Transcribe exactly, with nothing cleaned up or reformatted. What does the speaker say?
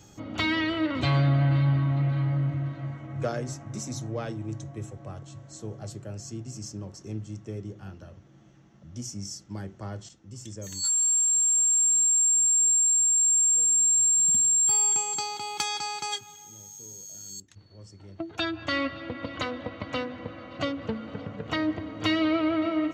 Guys, this is why you need to pay for patch. So as you can see, this is Knox M G thirty, and um, this is my patch. This is um you know, so um once again,